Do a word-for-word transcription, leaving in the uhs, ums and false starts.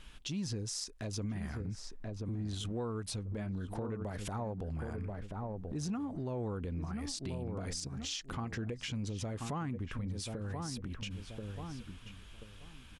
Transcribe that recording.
Jesus, as a man, Jesus, as a man whose words have been recorded by fallible men, is not lowered in my esteem by such contradictions as I find between his very speech.